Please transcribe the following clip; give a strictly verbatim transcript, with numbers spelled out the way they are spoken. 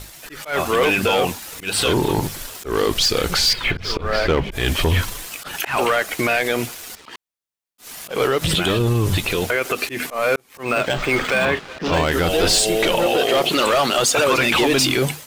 fifty-five oh, rope down. Oh, the rope sucks. It's like so painful. Correct, Magnum. Wait, what rope did you to kill? I got the P five from that okay. pink bag. Oh, I got the skull. That dropped in the realm. I said I was gonna give it to you.